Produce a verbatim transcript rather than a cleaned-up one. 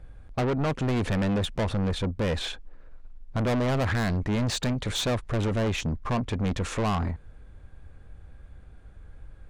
I would not leave him in this bottomless abyss, and on the other hand the instinct of self-preservation prompted me to fly.